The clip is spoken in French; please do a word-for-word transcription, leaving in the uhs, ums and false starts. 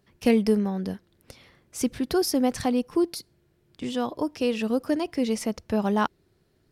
qu'elle demande. C'est plutôt se mettre à l'écoute du genre « Ok, je reconnais que j'ai cette peur-là.